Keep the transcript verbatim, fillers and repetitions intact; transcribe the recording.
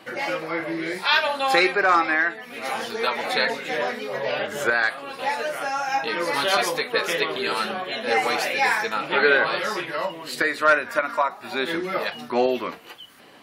I don't know. Tape it on there. Just double check. Exactly. Yeah, once you stick that sticky on, they're wasted if they're not. Look at there. Stays right at ten o'clock position. Yeah. Golden.